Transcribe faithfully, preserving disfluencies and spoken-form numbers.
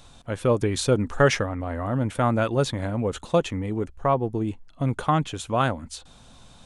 I felt a sudden pressure on my arm and found that Lessingham was clutching me with probably unconscious violence.